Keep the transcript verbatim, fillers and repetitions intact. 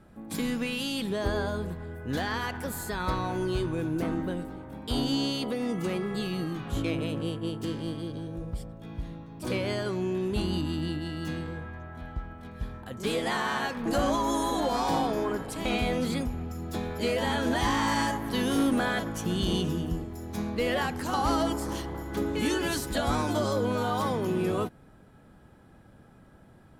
To be loved like a song you remember even when you changed. Tell me, did I go on a tangent? Did I lie through my teeth? Did I cause you to stumble on your